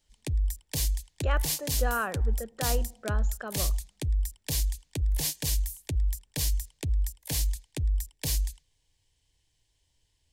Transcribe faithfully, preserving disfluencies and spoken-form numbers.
Cap the jar with a tight brass cover.